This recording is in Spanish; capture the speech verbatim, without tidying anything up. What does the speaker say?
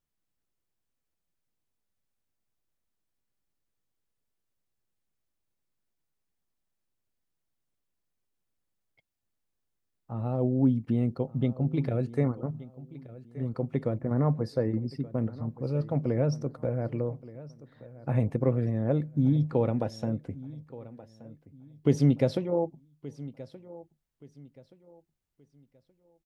Ah, uy, bien, co- bien complicado el tema, ¿no? Bien complicado el tema, no, pues ahí sí, cuando son cosas complejas toca dejarlo a gente profesional y cobran bastante. Pues en mi caso yo,